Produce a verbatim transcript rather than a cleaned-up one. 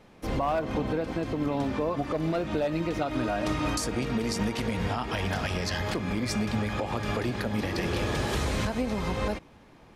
इस बार कुदरत ने तुम लोगों को मुकम्मल प्लानिंग के साथ मिलाया है। सभी मेरी जिंदगी में ना आई ना आई जाए तो मेरी जिंदगी में एक बहुत बड़ी कमी रह जाएगी। अभी मोहब्बत